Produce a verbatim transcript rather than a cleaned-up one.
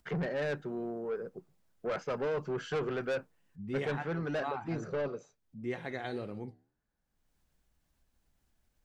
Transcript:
خناقات و... وعصابات والشغل ده. دي فكان حاجه فيلم لا بصراحه لذيذ حلوه، خالص. دي حاجه حلوه. انا ممكن